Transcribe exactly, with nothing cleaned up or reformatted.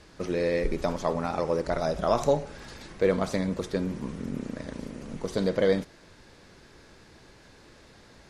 Le quitamos alguna, algo de carga de trabajo, pero más en cuestión, en cuestión de prevención.